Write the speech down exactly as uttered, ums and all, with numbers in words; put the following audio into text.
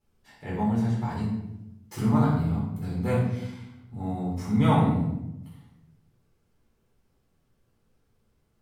앨범을 사실 많이 들은 건 아니에요. 네, 근데 어, 분명